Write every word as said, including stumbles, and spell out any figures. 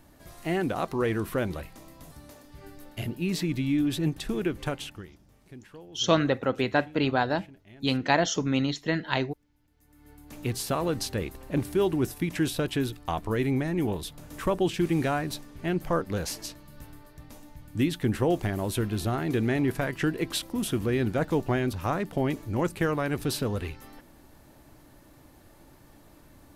and operator-friendly. An easy-to-use, intuitive touchscreen controls. Són de propietat privada i encara subministren aigua. It's solid state and filled with features such as operating manuals, troubleshooting guides, and part lists. These control panels are designed and manufactured exclusively in Vecoplan's High Point, North Carolina facility.